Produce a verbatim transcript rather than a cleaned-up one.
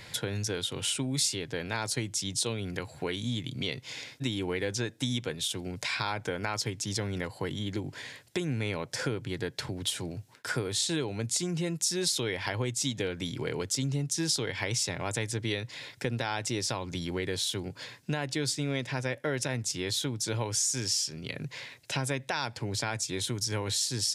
存者所书写的纳粹集中营的回忆里面，李维的这第一本书，他的纳粹集中营的回忆录并没有特别的突出。可是我们今天之所以还会记得李维，我今天之所以还想要在这边跟大家介绍李维的书，那就是因为他在二战结束之后四十年，他在大屠杀结束之后四十